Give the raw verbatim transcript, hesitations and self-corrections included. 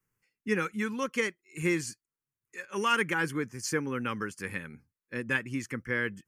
You know, you look at his, a lot of guys with similar numbers to him uh, that he's compared